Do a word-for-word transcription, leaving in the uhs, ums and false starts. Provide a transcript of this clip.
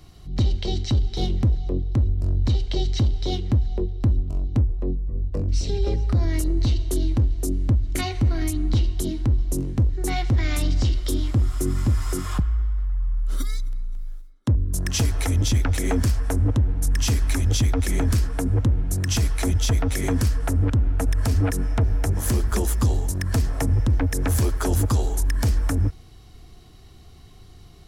Выкл-вкл, выкл-вкл.